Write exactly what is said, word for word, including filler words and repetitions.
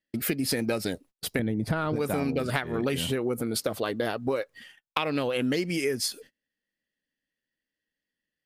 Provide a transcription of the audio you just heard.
fifty Cent doesn't spend any time with him, doesn't have a relationship yeah. with him and stuff like that. But I don't know, and maybe it's